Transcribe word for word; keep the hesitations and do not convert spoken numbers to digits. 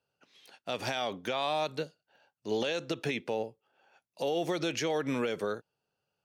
of how God led the people over the Jordan River